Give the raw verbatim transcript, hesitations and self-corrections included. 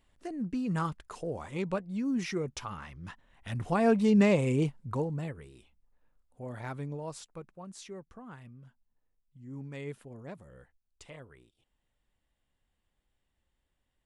Then be not coy, but use your time, and while ye may, go marry. Or having lost but once your prime, you may forever tarry.